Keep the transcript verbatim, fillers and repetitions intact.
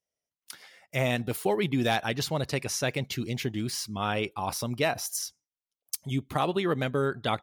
And before we do that, I just want to take a second to introduce my awesome guests. You probably remember Doctor